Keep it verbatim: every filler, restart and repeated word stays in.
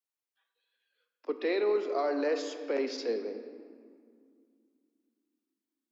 Potatoes are less space saving.